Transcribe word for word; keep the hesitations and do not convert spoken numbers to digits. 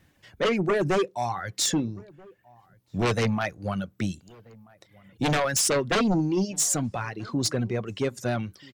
maybe where they are to where they might want to be. You know, and so they need somebody who's going to be able to give them